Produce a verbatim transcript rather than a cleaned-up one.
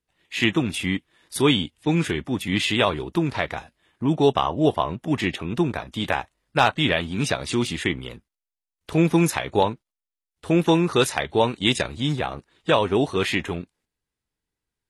是动区，所以风水布局时要有动态感。如果把卧房布置成动感地带，那必然影响休息睡眠。通风采光，通风和采光也讲阴阳，要柔和适中。